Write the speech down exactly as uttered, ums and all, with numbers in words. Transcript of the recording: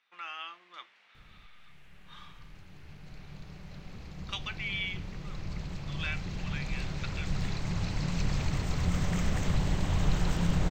นะแบบเขาก็ดีดูแลผมอะไรเงี้ยแต่เกิด